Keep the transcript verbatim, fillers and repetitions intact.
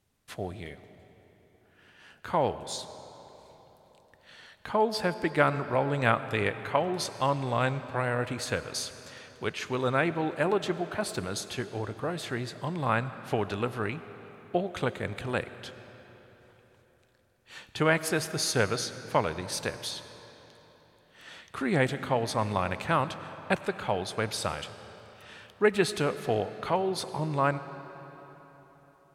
for you. Coles. Coles have begun rolling out their Coles Online Priority Service, which will enable eligible customers to order groceries online for delivery or click and collect. To access the service, follow these steps. Create a Coles Online account at the Coles website. Register for Coles Online